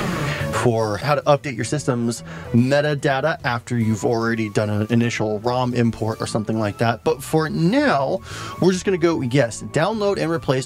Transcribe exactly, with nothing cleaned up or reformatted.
for how to update your system's metadata after you've already done an initial ROM import or something like that. But for now, we're just going to go, yes, download and replace